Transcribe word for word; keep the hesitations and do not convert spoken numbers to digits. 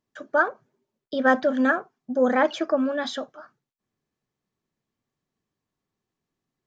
Sopar i va tornar borratxo com una sopa.